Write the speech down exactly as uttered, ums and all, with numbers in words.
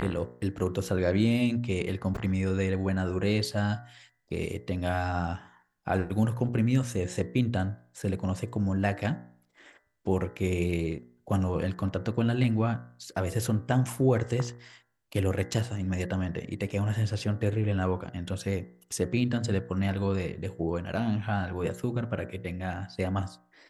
que lo, el producto salga bien, que el comprimido dé buena dureza, que tenga... Algunos comprimidos se, se pintan, se le conoce como laca, porque cuando el contacto con la lengua a veces son tan fuertes que lo rechazas inmediatamente y te queda una sensación terrible en la boca. Entonces se pintan, se le pone algo de, de jugo de naranja, algo de azúcar para que tenga, sea más,